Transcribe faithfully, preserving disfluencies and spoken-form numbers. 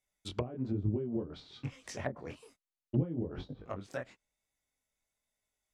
Biden's is way worse. Exactly. Way worse. I was th-